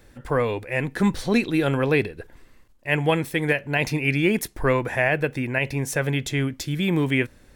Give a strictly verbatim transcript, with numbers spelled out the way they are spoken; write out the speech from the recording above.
probe and completely unrelated. And one thing that nineteen eighty-eight's probe had that the nineteen seventy-two T V movie